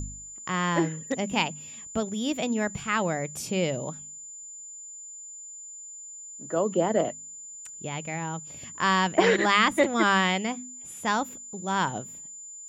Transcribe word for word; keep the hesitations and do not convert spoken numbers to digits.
Um, okay. Believe in your power to. Go get it. Yeah, girl. Um, and last one, self-love.